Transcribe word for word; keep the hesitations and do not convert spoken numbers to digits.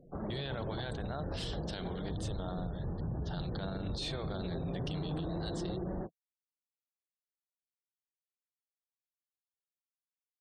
유해라고 해야 되나? 잘 모르겠지만 잠깐 쉬어가는 느낌이긴 하지.